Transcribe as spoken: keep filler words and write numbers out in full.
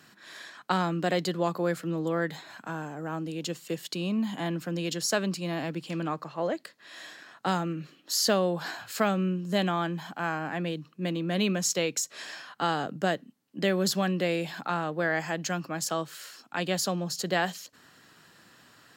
Um, but I did walk away from the Lord uh, around the age of fifteen, and from the age of seventeen, I, I became an alcoholic. Um, so from then on, uh, I made many, many mistakes, uh, but there was one day uh, where I had drunk myself, I guess, almost to death.